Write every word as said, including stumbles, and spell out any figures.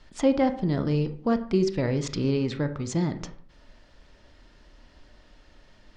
Say definitely what these various deities represent.